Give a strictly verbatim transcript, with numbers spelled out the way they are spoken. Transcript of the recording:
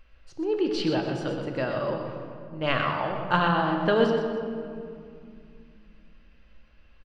maybe two episodes ago now. Uh, those